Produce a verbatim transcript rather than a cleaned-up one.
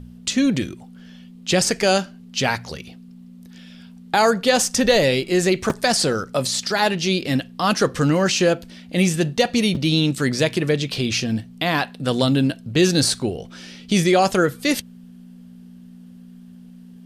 To do, Jessica Jackley. Our guest today is a professor of strategy and entrepreneurship, and he's the Deputy Dean for Executive Education at the London Business School. He's the author of fifty